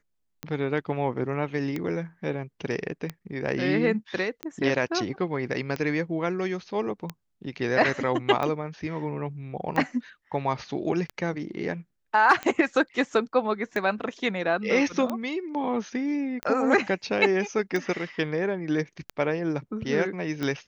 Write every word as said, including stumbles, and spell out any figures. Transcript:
Pero era como ver una película, era entrete. Y de Es ahí, entrete, y era ¿cierto? chico, pues, y de ahí me atreví a jugarlo yo solo, pues. Y quedé retraumado más encima con unos monos como azules que habían. Ah, esos que son como que se van regenerando, Esos ¿no? mismos, sí, ¿cómo los cacháis? Esos que se regeneran y les disparáis en las Sí, piernas y les